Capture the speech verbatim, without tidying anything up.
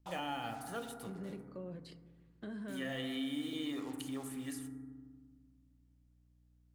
gato, precisava de tudo. Misericórdia. E Aham. aí, o que eu fiz